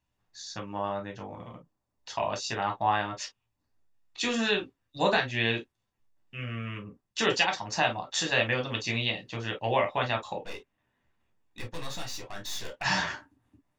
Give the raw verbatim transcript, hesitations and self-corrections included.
什么那种炒西兰花呀，就是我感觉，嗯，就是家常菜嘛，吃起来也没有那么惊艳，就是偶尔换一下口味。也不能算喜欢吃。